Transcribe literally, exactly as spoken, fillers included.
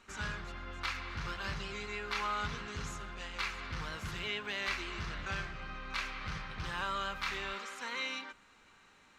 But I didn't want to listen, babe. Wasn't ready to learn. And now I feel the same.